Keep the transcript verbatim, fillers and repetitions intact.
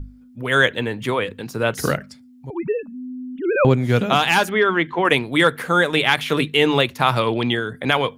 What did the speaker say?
wear it and enjoy it. And so that's correct. What we did. I wouldn't go to uh, as we are recording, we are currently actually in Lake Tahoe when you're and now